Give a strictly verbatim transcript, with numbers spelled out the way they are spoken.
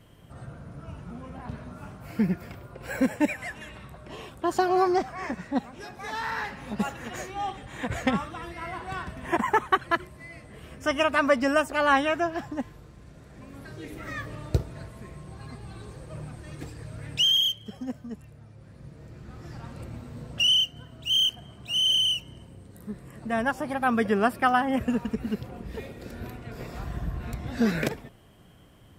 Pasangannya. Saya kira tambah jelas kalahnya tuh. Dan anak saya kira tambah jelas kalahnya.